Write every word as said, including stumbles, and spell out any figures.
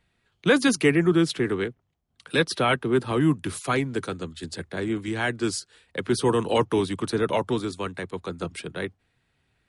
Let's just get into this straight away. Let's start with how you define the consumption sector. We had this episode on autos. You could say that autos is one type of consumption, right?